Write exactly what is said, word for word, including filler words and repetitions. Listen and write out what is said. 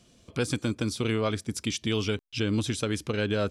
Presne ten, ten surrealistický štýl, že, že musíš sa vysporiadať